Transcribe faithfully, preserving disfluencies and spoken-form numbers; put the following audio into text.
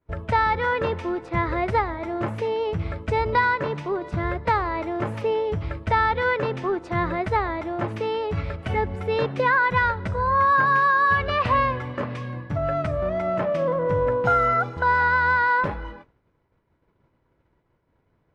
तारों ने पूछा हजारों से, चंदा ने पूछा तारों से, तारों ने पूछा हजारों से, सबसे प्यारा कौन है? पापा।